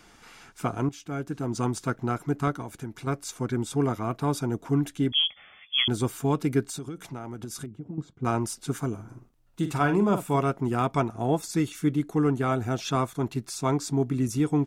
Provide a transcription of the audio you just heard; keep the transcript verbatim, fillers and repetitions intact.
veranstaltet am Samstagnachmittag auf dem Platz vor dem Soler Rathaus eine Kundgebung, eine sofortige Zurücknahme des Regierungsplans zu verlangen. Die Teilnehmer forderten Japan auf, sich für die Kolonialherrschaft und die Zwangsmobilisierung